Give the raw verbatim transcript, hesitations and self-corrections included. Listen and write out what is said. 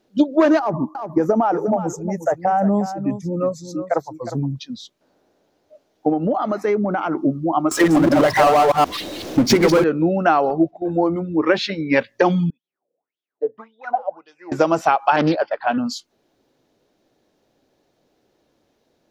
duk wani abu ya zama al'umma musulmi tsakaninsu da junansu sun karfafa zumuncinsu. Kuma mu a matsayinmu na al'ummu a matsayinmu na talakawa mu ci gaba da nuna wa hukumominmu rashin yardanmu da duk wani abu da zai zama saɓani a tsakaninsu.